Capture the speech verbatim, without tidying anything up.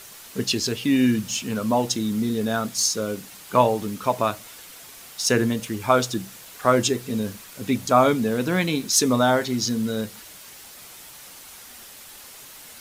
which is a huge, you know, multi-million ounce uh, gold and copper sedimentary hosted project in a, a big dome there. Are there any similarities in the